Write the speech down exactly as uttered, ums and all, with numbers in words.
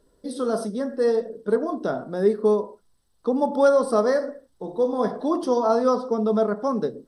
hizo la siguiente pregunta. Me dijo, ¿cómo puedo saber o cómo escucho a Dios cuando me responde?